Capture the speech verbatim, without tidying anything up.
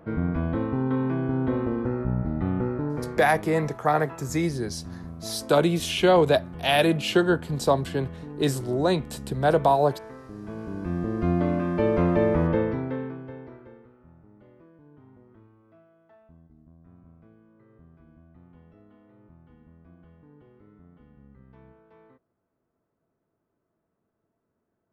Back into chronic diseases. Studies show that added sugar consumption is linked to metabolic.